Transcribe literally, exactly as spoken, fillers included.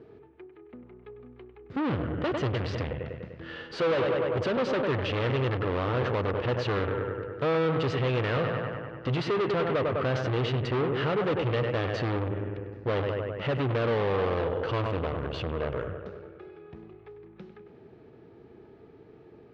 Hmm, that's interesting. So, like, it's almost like they're jamming in a garage while their pets are, um, just hanging out? Did you say they talk about procrastination too? How do they connect that to, like, heavy metal coffee lovers or whatever?